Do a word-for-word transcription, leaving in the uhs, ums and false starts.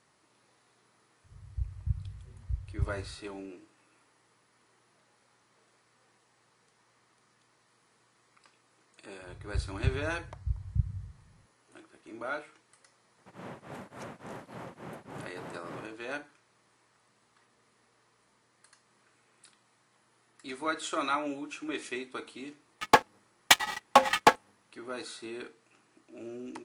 que vai ser um é, que vai ser um reverb, aqui, aqui embaixo. Aí a tela do reverb. E vou adicionar um último efeito aqui, que vai ser um